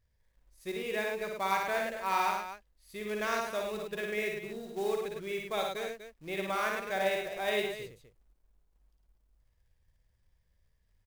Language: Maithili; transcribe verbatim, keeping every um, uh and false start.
श्रीरंगपाटन आ शिवनासमुद्रमे दू गोट द्वीपक निर्माण करैत अछि।